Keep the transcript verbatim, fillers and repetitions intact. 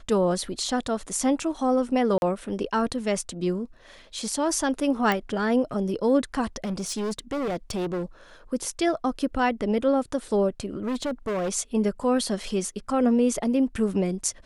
doors which shut off the central hall of Melor from the outer vestibule, she saw something white lying on the old cut and disused billiard table, which still occupied the middle of the floor till Richard Boyce, in the course of his economies and improvements,